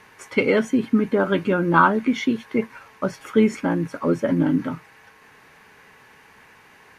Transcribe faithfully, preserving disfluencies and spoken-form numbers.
Setzte er sich mit der Regionalgeschichte Ostfrieslands auseinander.